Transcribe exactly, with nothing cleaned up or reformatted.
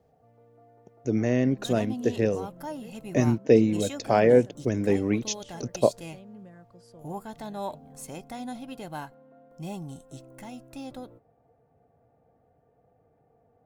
The men climbed the hill, and they were tired when they reached the top. 大型の生体のヘビでは年にいっかい程度